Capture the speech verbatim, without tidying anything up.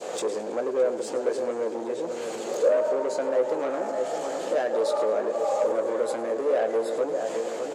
చేసింది. మళ్ళీ ఇక్కడ కనిపిస్తున్న ప్లస్ సింబల్ క్లిక్ చేసి ఫొటోస్ అన్నీ అయితే మనం యాడ్ చేసుకోవాలి. ఫొటోస్ అనేది యాడ్ చేసుకొని